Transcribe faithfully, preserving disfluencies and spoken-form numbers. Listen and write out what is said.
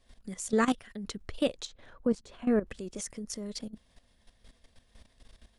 like unto pitch was terribly disconcerting.